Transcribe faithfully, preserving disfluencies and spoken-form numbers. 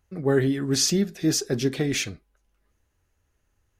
where he received his education.